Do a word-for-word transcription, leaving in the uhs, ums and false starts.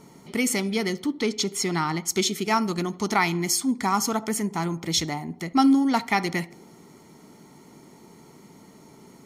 presa in via del tutto eccezionale, specificando che non potrà in nessun caso rappresentare un precedente. Ma nulla accade per